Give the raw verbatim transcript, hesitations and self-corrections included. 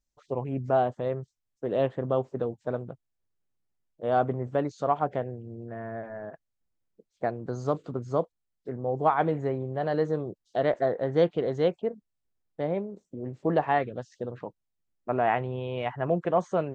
رهيب بقى، فاهم؟ في الاخر بقى وكده والكلام ده. يعني بالنسبه لي الصراحه كان آه، كان بالظبط بالظبط الموضوع عامل زي ان انا لازم أرا- اذاكر اذاكر، فاهم؟ وكل حاجه بس كده مش اكتر. والله يعني احنا ممكن اصلا